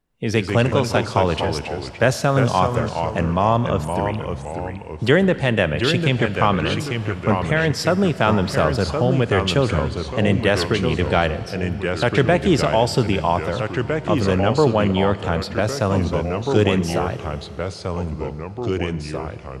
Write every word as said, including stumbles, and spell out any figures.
is a, is clinical, a clinical psychologist, psychologist best-selling author, author, and mom, and of, mom three. of three. During the pandemic, During she, the came pandemic prominence she came to prominence when parents suddenly found themselves at home with their children and in desperate need of guidance. Doctor Becky is also the author of the number one New York Times best-selling book, Good Inside.